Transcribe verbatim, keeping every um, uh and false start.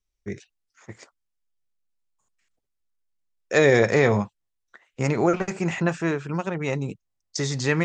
فكرة. ايه ايوه. يعني ولكن احنا في في المغرب يعني تجد جميع